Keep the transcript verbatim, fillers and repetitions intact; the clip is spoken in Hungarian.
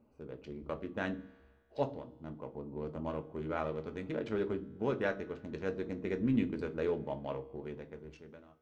szövetségi kapitány. Haton nem kapott gólt a marokkói válogatott. Én kíváncsi vagyok, hogy volt játékosként és edzőként téged mi nyűgözött le jobban Marokkó védekezésében.